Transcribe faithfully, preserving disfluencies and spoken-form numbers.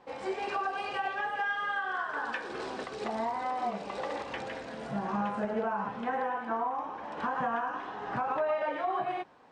準備ご元気ありますか？さあ、それではひな壇の旗カポエラ傭兵